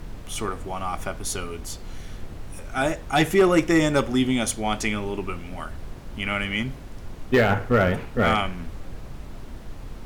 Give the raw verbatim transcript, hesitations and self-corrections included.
sort of one-off episodes, I I feel like they end up leaving us wanting a little bit more. You know what I mean? Yeah, right, right. Um,